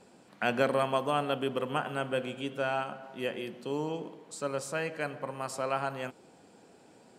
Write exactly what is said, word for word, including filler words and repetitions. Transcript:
agar Ramadan lebih bermakna bagi kita, yaitu selesaikan permasalahan yang